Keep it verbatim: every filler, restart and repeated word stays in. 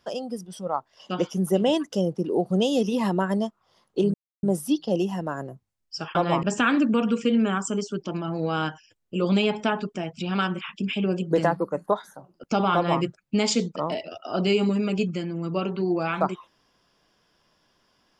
انجز بسرعة. صح لكن زمان كانت الأغنية ليها معنى، المزيكا ليها معنى. صح انا طبعا. بس عندك برضو فيلم عسل اسود، طب ما هو الاغنيه بتاعته بتاعت ريهام عبد الحكيم حلوه جدا. بتاعته كانت تحفة طبعا طبعا. بتناشد اه قضيه مهمه جدا. وبرضو عندك صح